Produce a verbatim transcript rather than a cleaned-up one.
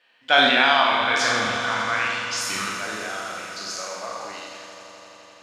Italiano, noi siamo camorristi italiani, su sta roba qui.